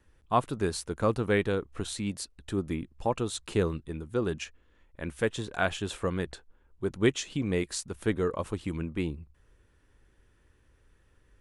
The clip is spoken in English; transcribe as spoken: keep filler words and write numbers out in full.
After this, the cultivator proceeds to the potter's kiln in the village and fetches ashes from it, with which he makes the figure of a human being.